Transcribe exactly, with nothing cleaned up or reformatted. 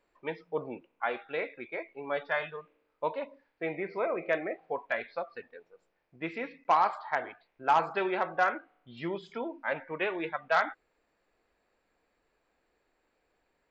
means wouldn't. I play cricket in my childhood. Okay. So in this way we can make four types of sentences. This is past habit. Last day we have done used to, and today we have done